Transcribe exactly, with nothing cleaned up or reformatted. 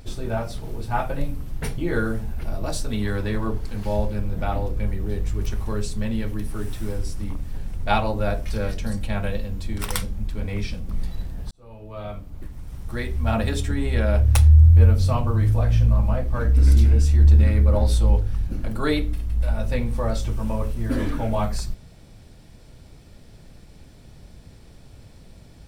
Obviously, that's what was happening here. Uh, less than a year, they were involved in the Battle of Vimy Ridge, which, of course, many have referred to as the battle that uh, turned Canada into into a nation. So, um, great amount of history. A uh, bit of somber reflection on my part to see this here today, but also a great uh, thing for us to promote here in Comox.